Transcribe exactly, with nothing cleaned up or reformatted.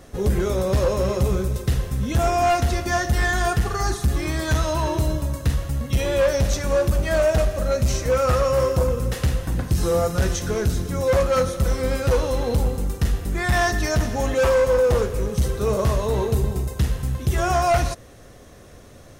гулять. Я тебя не простил, нечего мне прощать. За ночь костер остыл, ветер гулять устал.